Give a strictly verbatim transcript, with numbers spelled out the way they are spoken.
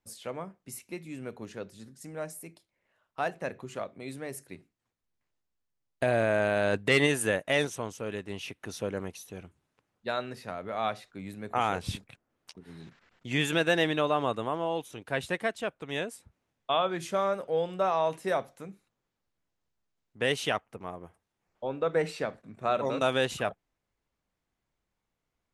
sıçrama, bisiklet yüzme koşu atıcılık jimnastik, halter koşu atma yüzme eskrim. Ee, Denizli. En son söylediğin şıkkı söylemek istiyorum. Yanlış abi. A şıkkı yüzme koşu Aa, atıcılık. şık. Yüzmeden emin olamadım ama olsun. Kaçta kaç yaptım Yağız? Abi şu an onda altı yaptın. Beş yaptım abi. Onda beş yaptın pardon. Onda beş yaptım.